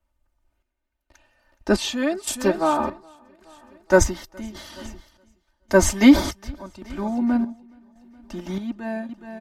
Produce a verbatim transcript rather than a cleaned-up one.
Das Schönste war, dass ich dich, das Licht und die Blumen, die Liebe